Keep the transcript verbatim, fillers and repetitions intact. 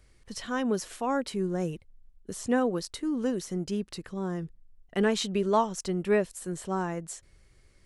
The time was far too late. The snow was too loose and deep to climb, and I should be lost in drifts and slides.